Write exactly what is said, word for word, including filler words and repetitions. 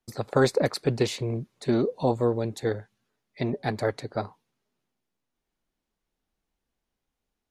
It was the first expedition to overwinter in Antarctica.